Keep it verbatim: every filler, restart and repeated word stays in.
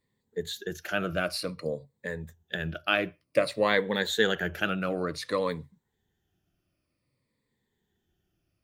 It's it's kind of that simple, and and I that's why when I say, like, I kinda know where it's going